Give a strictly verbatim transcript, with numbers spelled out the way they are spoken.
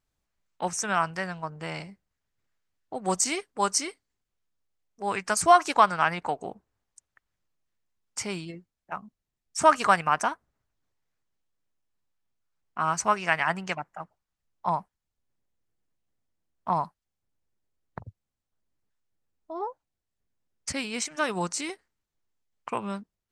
없으면 안 되는 건데. 어, 뭐지? 뭐지? 뭐, 일단 소화기관은 아닐 거고. 제이의 장. 소화기관이 맞아? 아, 소화기관이 아닌 게 맞다고. 어, 어. 어? 제이의 심장이 뭐지? 그러면